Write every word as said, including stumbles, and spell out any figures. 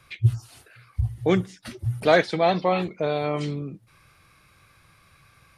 Und gleich zum Anfang, ähm,